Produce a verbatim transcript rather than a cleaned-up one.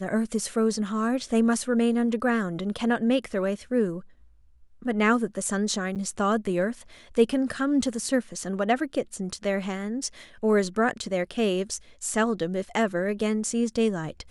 The earth is frozen hard, they must remain underground and cannot make their way through. But now that the sunshine has thawed the earth, they can come to the surface, and whatever gets into their hands, or is brought to their caves, seldom, if ever, again sees daylight.